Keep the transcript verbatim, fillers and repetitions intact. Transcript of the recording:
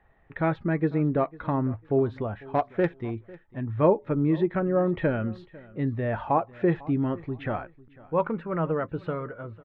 podcastmagazine.com forward slash Hot fifty and vote for Music on Your Own Terms in their Hot fifty monthly chart. Welcome to another episode of